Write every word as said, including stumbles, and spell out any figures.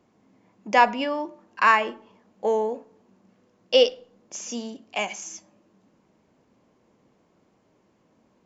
W I O eight C S